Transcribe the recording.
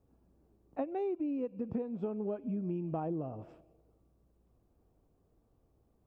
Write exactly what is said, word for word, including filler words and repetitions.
And maybe it depends on what you mean by love.